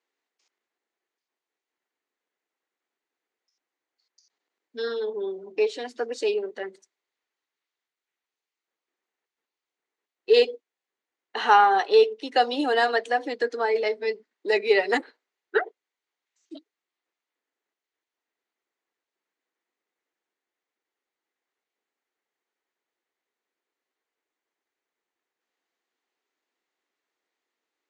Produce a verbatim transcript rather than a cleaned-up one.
हुँ, हुँ, patience तो भी चाहिए होता है। एक हाँ, एक की कमी होना मतलब फिर तो तुम्हारी लाइफ में लगे रहना।